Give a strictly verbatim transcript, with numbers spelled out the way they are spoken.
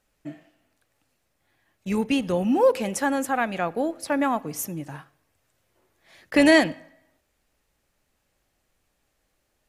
욥이 너무 괜찮은 사람이라고 설명하고 있습니다. 그는